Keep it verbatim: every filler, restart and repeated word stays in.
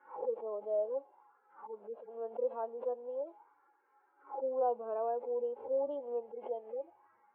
देखा हो जाएगा। जब इन्वेंट्री खाली करनी है, पूरा भरा हुआ है, पूरी पूरी इन्वेंट्री के अंदर